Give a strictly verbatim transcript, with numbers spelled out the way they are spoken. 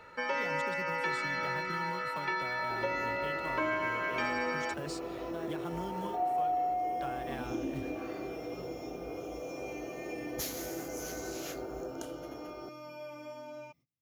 Jeg har måske også lige behov for at sige, jeg har ikke noget imod folk, der er øh, ældre øh, eller plus tres. Jeg har noget imod folk, der er...